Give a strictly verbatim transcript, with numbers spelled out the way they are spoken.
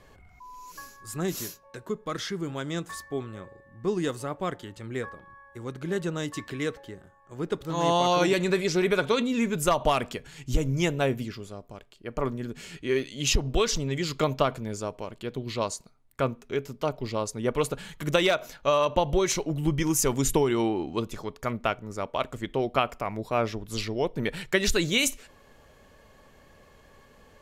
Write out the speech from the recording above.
Знаете, такой паршивый момент вспомнил. Был я в зоопарке этим летом. И вот глядя на эти клетки, вытоптанные по кругу... Я ненавижу, ребята, кто не любит зоопарки? Я ненавижу зоопарки. Я правда не люблю. Я еще больше ненавижу контактные зоопарки. Это ужасно. Это так ужасно. Я просто, когда я э, побольше углубился в историю вот этих вот контактных зоопарков и то, как там ухаживают за животными, конечно, есть